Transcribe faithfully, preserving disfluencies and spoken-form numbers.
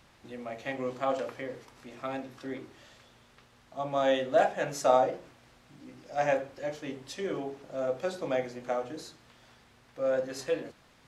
in my kangaroo pouch up here, behind the three. On my left hand side, I have actually two uh, pistol magazine pouches, but it's hidden.